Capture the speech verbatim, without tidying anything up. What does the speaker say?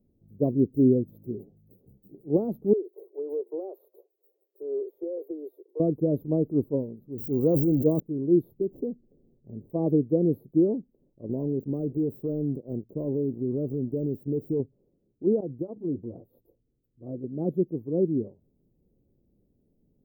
W P H T. Last week, we were blessed to share these broadcast microphones with the Reverend Doctor Lee Spitzer and Father Dennis Gill, along with my dear friend and colleague, the Reverend Dennis Mitchell. We are doubly blessed by the magic of radio.